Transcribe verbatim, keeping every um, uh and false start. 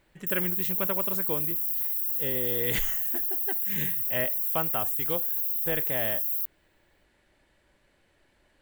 ventitré minuti e cinquantaquattro secondi. E è fantastico perché